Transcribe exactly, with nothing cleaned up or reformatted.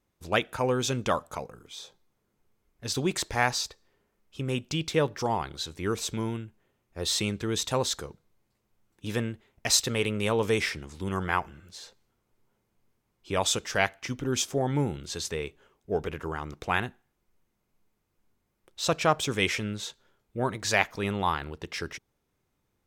light colors and dark colors. As the weeks passed, he made detailed drawings of the Earth's moon as seen through his telescope, even estimating the elevation of lunar mountains. He also tracked Jupiter's four moons as they orbited around the planet. Such observations weren't exactly in line with the Church's